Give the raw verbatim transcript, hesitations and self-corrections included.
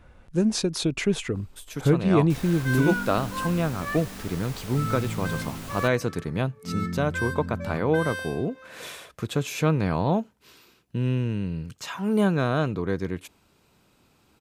Then said Sir Tristram, Heard ye anything of me? 두 곡 다 청량하고 들으면 기분까지 좋아져서 바다에서 들으면 진짜 좋을 것 같아요 라고 붙여주셨네요. 음, 청량한 노래들을